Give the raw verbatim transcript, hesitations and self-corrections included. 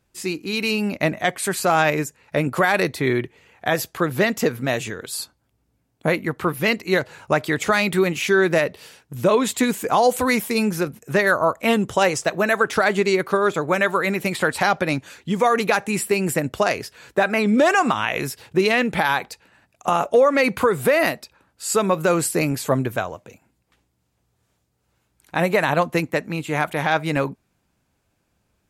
see eating and exercise and gratitude as preventive measures, right? You're prevent, you're, like you're trying to ensure that those two, th- all three things of there are in place, that whenever tragedy occurs or whenever anything starts happening, you've already got these things in place that may minimize the impact uh, or may prevent some of those things from developing. And again, I don't think that means you have to have, you know,